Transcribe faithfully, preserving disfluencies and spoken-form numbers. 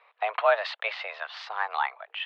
They employed a species of sign language